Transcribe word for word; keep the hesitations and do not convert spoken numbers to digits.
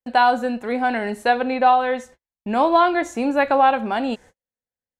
thousand three hundred seventy dollars no longer seems like a lot of money.